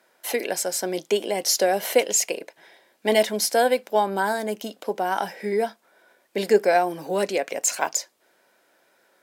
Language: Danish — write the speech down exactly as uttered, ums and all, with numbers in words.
føler sig som en del af et større fællesskab, men at hun stadigvæk bruger meget energi på bare at høre, hvilket gør, at hun hurtigere bliver træt.